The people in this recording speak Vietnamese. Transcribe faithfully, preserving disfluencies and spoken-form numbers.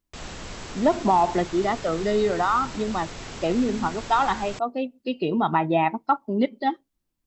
Lớp một là chị đã tự đi rồi đó, nhưng mà kiểu như hồi lúc đó là hay có cái cái kiểu mà bà già bắt cóc con nít á,